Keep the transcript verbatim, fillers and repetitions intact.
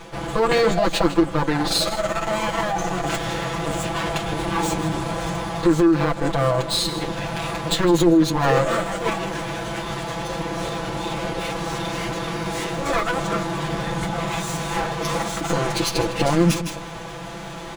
Who needs lots of good bobbies? The very happy dance. Tails always wag. Oh, just stop dying.